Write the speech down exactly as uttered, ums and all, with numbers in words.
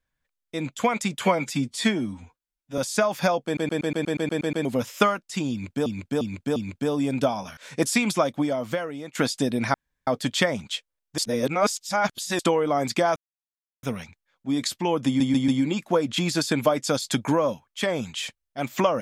In twenty twenty-two, the self-help in over thirteen billion billion billion billion dollars. It seems like we are very interested in how, how to change. This day in us storylines gathering, we explored the unique way Jesus invites us to grow, change, and flourish.